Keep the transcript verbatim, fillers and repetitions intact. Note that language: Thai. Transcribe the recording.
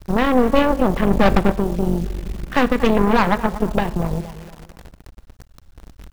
หน้านี้เวลเห็นทำตัวปกติดีใครจะไปรู้หรอว่าเขาคิดแบบนั้น